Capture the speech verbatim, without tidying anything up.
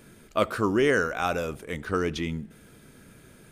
a career out of encouraging